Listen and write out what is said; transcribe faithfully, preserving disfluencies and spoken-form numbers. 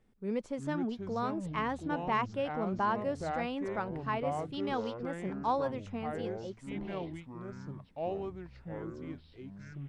Rheumatism, weak lungs, asthma, backache, lumbago, strains, bronchitis, female weakness, and all other transient aches and pains.